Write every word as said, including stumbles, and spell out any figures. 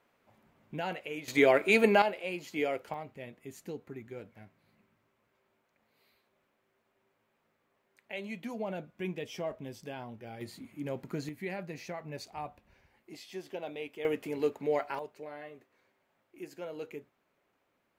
Non-H D R, even non-H D R content is still pretty good, man. And you do want to bring that sharpness down, guys, you know, because if you have the sharpness up, it's just going to make everything look more outlined. It's going to look at